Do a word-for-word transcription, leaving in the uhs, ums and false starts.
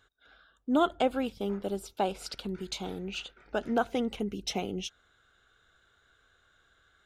Not everything that is faced can be changed, but nothing can be changed.